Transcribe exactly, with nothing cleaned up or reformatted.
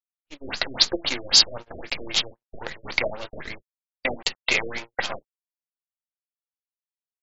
He was conspicuous on this occasion for his gallantry and daring conduct.